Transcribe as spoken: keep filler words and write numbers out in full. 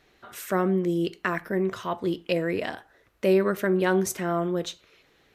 from the Akron-Copley area. They were from Youngstown, which